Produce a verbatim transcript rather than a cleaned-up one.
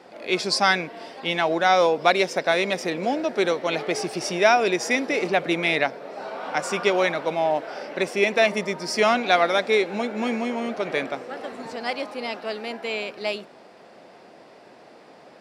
Ellos han inaugurado varias academias en el mundo, pero con la especificidad adolescente es la primera. Así que bueno, como presidenta de esta institución, la verdad que muy, muy, muy, muy contenta. ¿Cuántos funcionarios tiene actualmente la I T?